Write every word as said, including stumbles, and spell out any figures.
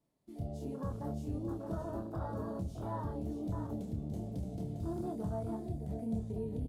Чего хочу, то получаю. Мне говорят, ты неприличный.